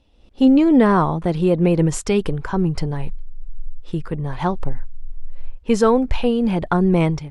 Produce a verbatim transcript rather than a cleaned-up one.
He knew now that he had made a mistake in coming tonight. He could not help her. His own pain had unmanned him.